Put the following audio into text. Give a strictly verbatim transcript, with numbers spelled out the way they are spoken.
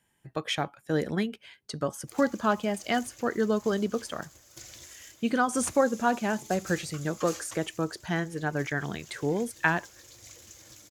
bookshop affiliate link to both support the podcast and support your local indie bookstore. You can also support the podcast by purchasing notebooks, sketchbooks, pens, and other journaling tools at